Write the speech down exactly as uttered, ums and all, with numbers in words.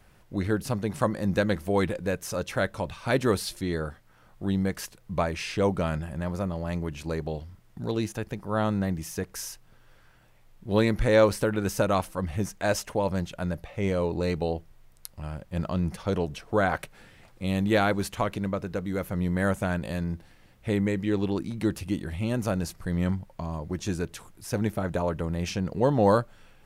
We heard something from Endemic Void. That's a track called Hydrosphere, remixed by Shogun, and that was on the Language label, released I think around ninety-six. William Peo started the set off from his S twelve inch on the Peo label, uh, an untitled track. And yeah, I was talking about the W F M U Marathon, and hey, maybe you're a little eager to get your hands on this premium, uh, which is a seventy-five dollar donation or more.